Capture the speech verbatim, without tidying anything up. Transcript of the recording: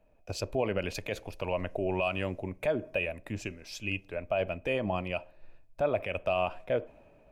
Tässä puolivälissä keskustelua me kuullaan jonkun käyttäjän kysymys liittyen päivän teemaan, ja tällä kertaa käy...